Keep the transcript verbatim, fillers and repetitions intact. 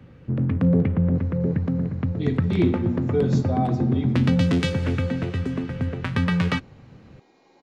He appeared with the first stars of evening.